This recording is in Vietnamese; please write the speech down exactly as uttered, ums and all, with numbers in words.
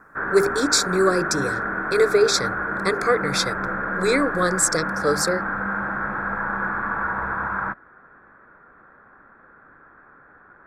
With each new idea, innovation, and partnership, we're one step closer